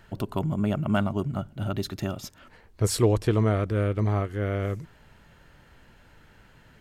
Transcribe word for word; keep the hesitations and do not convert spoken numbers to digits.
återkomma med jämna mellanrum när det här diskuteras. Den slår till och med de här